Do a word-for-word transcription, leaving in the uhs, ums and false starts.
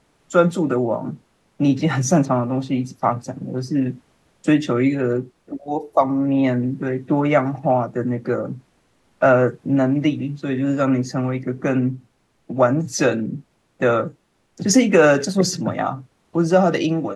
专注的往你已经很擅长的东西一直发展，而是追求一个多方面对多样化的那个呃能力，所以就是让你成为一个更完整的，就是一个叫做什么呀？我只知道它的英文。